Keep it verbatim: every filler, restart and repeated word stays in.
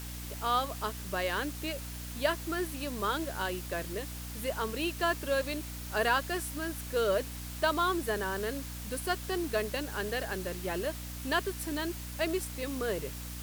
آو اکھ بیان تہِ یتھ منٛز یہِ منٛگ آیہِ کرنہٕ زِ امریکہ ترٛٲوِن عراقس منٛز قٲد تمام زنانن دُستتھن گھنٹن انٛدر انٛدر یَلہٕ نتہٕ ژھٕنن أمِس تِم مٲرِتھ۔